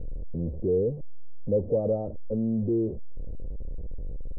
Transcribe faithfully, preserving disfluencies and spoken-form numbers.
nke mekwara ndị